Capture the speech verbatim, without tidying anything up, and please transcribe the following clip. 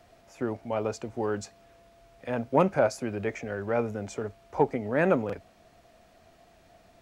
through my list of words, and one pass through the dictionary rather than sort of poking randomly.